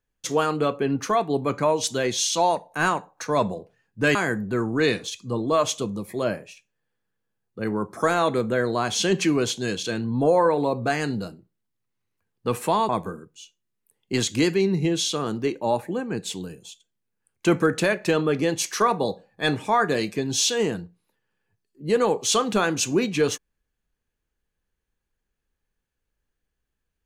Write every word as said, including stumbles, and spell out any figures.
wound up in trouble because they sought out trouble. They desired the risk, the lust of the flesh. They were proud of their licentiousness and moral abandon. The Father of Proverbs is giving his son the off-limits list to protect him against trouble and heartache and sin. You know, sometimes we just